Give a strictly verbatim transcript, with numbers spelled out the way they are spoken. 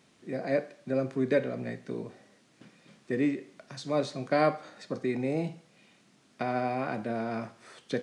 ya ayat dalam fluida dalamnya itu. Jadi semua harus lengkap seperti ini. Uh, ada